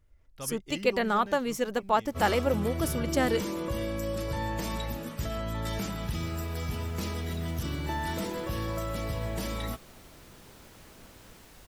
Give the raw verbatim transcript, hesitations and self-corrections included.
சுத்தி கெட்ட நாத்தம் வீசுறத பார்த்து தலைவர் மூக்க சுளிச்சாரு.